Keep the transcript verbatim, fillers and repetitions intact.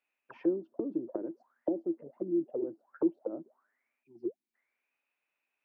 The show's closing credits also continued to list Costa as a